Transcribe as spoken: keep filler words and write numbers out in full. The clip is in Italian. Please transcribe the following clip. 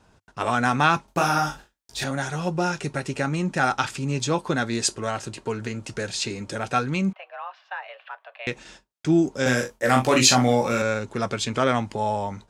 Aveva una mappa, c'è una roba che praticamente a, a fine gioco ne avevi esplorato tipo il venti per cento, era talmente grossa e il fatto che tu, eh, era un po' diciamo, eh, quella percentuale era un po'